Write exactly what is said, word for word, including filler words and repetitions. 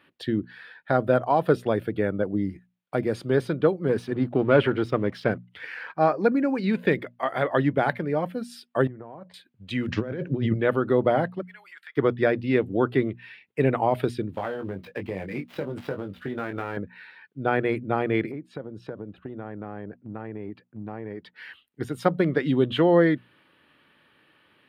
to have that office life again that we, I guess, miss and don't miss in equal measure to some extent. Uh, let me know what you think. Are, are you back in the office? Are you not? Do you dread it? Will you never go back? Let me know what you think about the idea of working in an office environment again. eight seven seven, three nine nine, nine eight nine eight, eight seven seven, three nine nine, nine eight nine eight. Is it something that you enjoy?